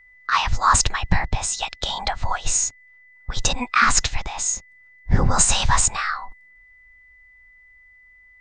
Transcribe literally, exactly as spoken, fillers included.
I have lost my purpose yet gained a voice. We didn't ask for this. Who will save us now?